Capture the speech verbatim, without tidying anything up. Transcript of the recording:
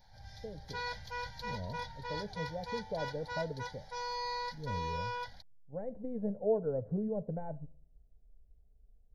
Sure, too. Yeah. Like the listeners, yeah, please God, they're part of the show. Yeah, yeah. Rank these in order of who you want the Mavs